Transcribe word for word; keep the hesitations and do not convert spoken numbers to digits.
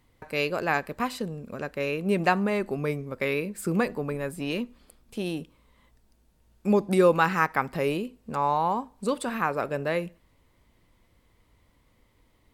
cái gọi là cái passion, gọi là cái niềm đam mê của mình và cái sứ mệnh của mình là gì ấy, thì một điều mà Hà cảm thấy nó giúp cho Hà dạo gần đây